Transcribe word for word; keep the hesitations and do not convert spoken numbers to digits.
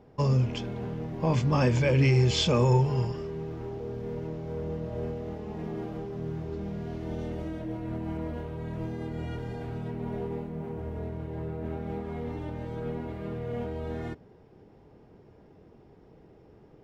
Lord of my very soul.